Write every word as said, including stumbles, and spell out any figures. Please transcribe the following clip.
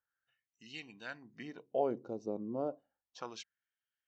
yeniden bir oy kazanma çalışması